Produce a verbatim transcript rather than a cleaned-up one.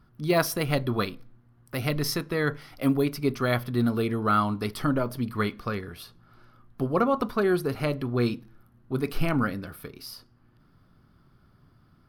Yes, they had to wait. They had to sit there and wait to get drafted in a later round. They turned out to be great players. But what about the players that had to wait with a camera in their face?